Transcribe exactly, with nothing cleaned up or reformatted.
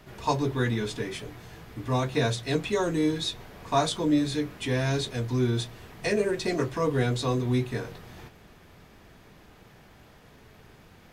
public radio station. We broadcast N P R news, classical music, jazz, and blues, and entertainment programs on the weekend.